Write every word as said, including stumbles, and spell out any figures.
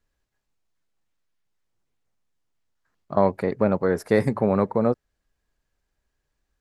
Ok, bueno, pues es que como no conozco.